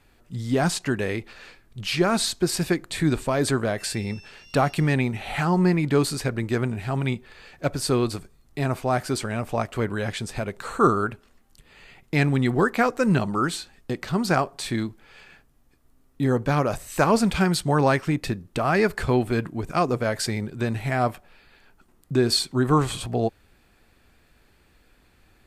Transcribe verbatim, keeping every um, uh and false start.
yesterday, just specific to the Pfizer vaccine, documenting how many doses had been given and how many episodes of anaphylaxis or anaphylactoid reactions had occurred. And when you work out the numbers, it comes out to you're about a thousand times more likely to die of COVID without the vaccine than have this reversible